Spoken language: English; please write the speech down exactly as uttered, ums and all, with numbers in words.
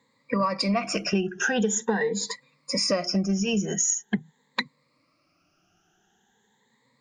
who are genetically predisposed to certain diseases.